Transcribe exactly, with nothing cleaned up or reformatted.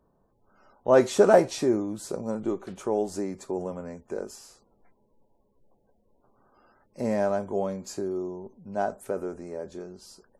Like, should I choose, I'm going to do a control Z to eliminate this. And I'm going to not feather the edges.